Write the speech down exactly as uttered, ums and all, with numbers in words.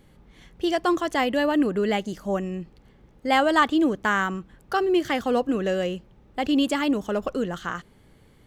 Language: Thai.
พี่ก็ต้องเข้าใจด้วยว่าหนูดูแลกี่คนแล้วเวลาที่หนูตามก็ไม่มีใครเคารพหนูเลยแล้วทีนี้จะให้หนูเคารพคนอื่นเหรอคะ